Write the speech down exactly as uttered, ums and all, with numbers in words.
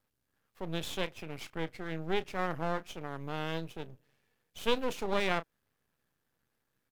from this section of Scripture. Enrich our hearts and our minds, and send us away our